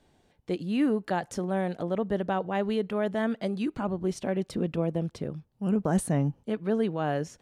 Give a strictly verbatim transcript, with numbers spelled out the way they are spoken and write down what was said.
that you got to learn a little bit about why we adore them, and you probably started to adore them too. What a blessing. It really was.